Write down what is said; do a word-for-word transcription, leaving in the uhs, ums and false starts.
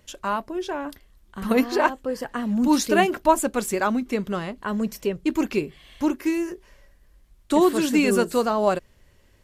Ah, pois já. Ah, pois já. Pois já. Há muito Por estranho tempo. que possa parecer, há muito tempo, não é? Há muito tempo. E porquê? Porque todos os dias, a toda a hora,